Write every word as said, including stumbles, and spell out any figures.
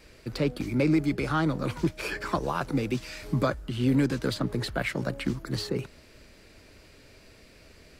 to take you. He may leave you behind a little, a lot maybe, but you knew that there's something special that you were going to see.